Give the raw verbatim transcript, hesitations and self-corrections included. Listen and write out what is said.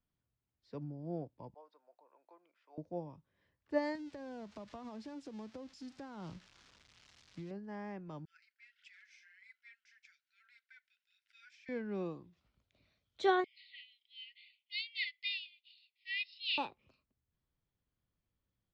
什么？宝宝怎么可能跟你说话？真的，宝宝好像什么都知道。原来妈妈一边节食一边吃巧克力，被宝宝发现了。真好啊，妈妈被发现。